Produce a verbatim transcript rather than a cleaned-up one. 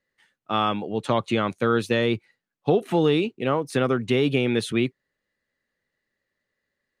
Um, we'll talk to you on Thursday. Hopefully, you know, it's another day game this week.